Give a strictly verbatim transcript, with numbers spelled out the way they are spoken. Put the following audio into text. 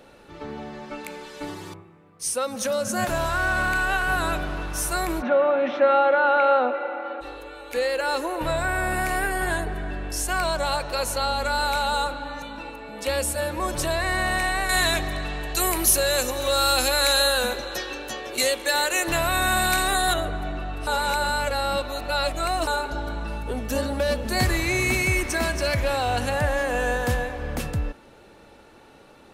समझो जरा समझो इशारा, तेरा हूँ मैं सारा का सारा, जैसे मुझे तुमसे हुआ है ये प्यार ना हारा बुता गो, दिल में तेरी जो जगह है